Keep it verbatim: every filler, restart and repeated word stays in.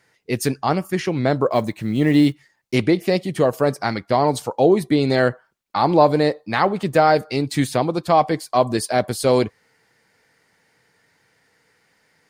It's an unofficial member of the community. A big thank you to our friends at McDonald's for always being there. I'm loving it. Now we could dive into some of the topics of this episode.